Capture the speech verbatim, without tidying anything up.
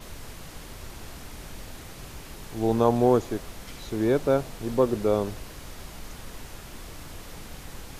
Луномосик, Света и Богдан.